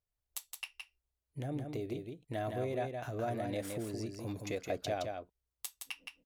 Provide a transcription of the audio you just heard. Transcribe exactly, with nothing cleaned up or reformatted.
Namutebi nahwera abaana n'efuuzi omu kicweka kyabo.